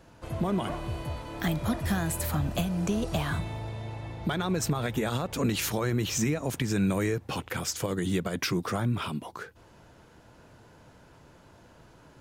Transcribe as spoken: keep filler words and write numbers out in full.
Moin Moin. Ein Podcast vom N D R. Mein Name ist Marek Erhardt und ich freue mich sehr auf diese neue Podcast-Folge hier bei True Crime Hamburg.